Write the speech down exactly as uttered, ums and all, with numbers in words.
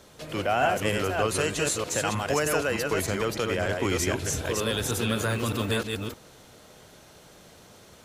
Capturadas en los dos hechos serán puestas a disposición de autoridades judiciales. Coronel, este es un mensaje contundente.